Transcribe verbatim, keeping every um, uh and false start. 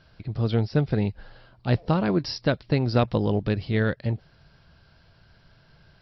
Composer and Symphony, I thought I would step things up a little bit here and